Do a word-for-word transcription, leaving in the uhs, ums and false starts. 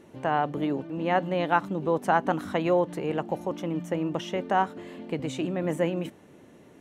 הבריאות. מיד נערכנו בהוצאת הנחיות לקוחות שנמצאים בשטח, כדי שאם הם מזהים